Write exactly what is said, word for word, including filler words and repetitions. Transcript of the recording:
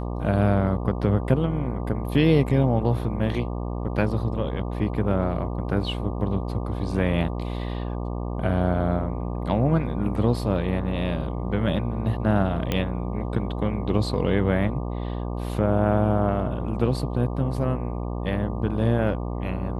آه كنت بتكلم، كان في كده موضوع في دماغي، كنت عايز اخد رأيك فيه كده، او كنت عايز اشوفك برضه بتفكر فيه ازاي يعني. آه عموما الدراسة يعني، بما ان إن احنا يعني ممكن تكون دراسة قريبة يعني، فالدراسة بتاعتنا مثلا يعني باللي هي يعني